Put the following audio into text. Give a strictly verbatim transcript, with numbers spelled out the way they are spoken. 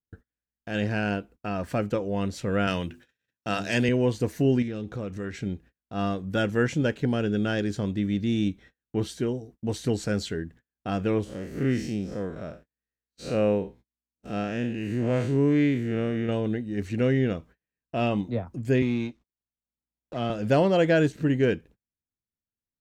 and it had uh, five point one surround, uh, and it was the fully uncut version. Uh, that version that came out in the nineties on D V D was still was still censored. Uh, there was uh, so uh, and if you watch movies, you know, you know, if you know, you know. Um, yeah. They uh, that one that I got is pretty good.